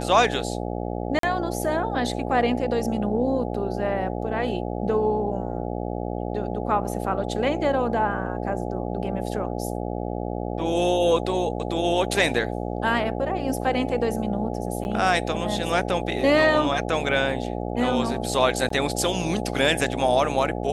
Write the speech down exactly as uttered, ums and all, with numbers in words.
episódios? Não, não são. Acho que quarenta e dois minutos, é por aí. Do, do, do qual você fala, Outlander ou da casa do, do Game of Thrones? Do, do, do Outlander. Ah, é por aí, uns quarenta e dois minutos, assim. Ah, então não, não, é, tão, não, não é tão grande não, os episódios, né? Tem uns que são muito grandes, é de uma hora, uma hora e pouco.